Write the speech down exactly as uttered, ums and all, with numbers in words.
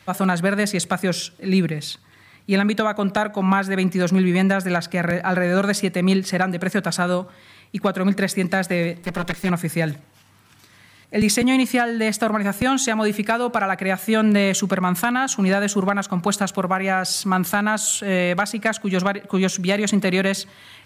a zonas verdes y espacios libres. Y el ámbito va a contar con más de veintidós mil viviendas, de las que alrededor de siete mil serán de precio tasado y cuatro mil trescientas de, de protección oficial. El diseño inicial de esta urbanización se ha modificado para la creación de supermanzanas, unidades urbanas compuestas por varias manzanas eh, básicas cuyos, cuyos viarios interiores